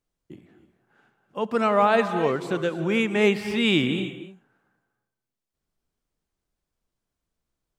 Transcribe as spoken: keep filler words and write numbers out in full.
Open our eyes, Lord, so that we may see